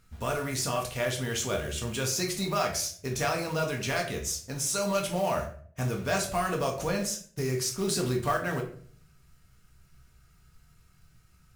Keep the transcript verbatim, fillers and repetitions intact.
Buttery soft cashmere sweaters from just sixty bucks, Italian leather jackets, and so much more. And the best part about Quince, they exclusively partner with